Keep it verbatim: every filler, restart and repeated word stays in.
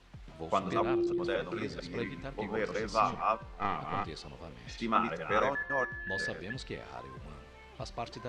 quando si modello preciso, ovvero si va a, a stimare che per ogni ordine